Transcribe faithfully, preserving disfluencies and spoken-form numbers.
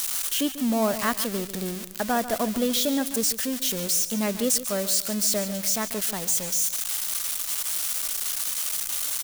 treat more accurately about the oblation of these creatures in our discourse concerning sacrifices.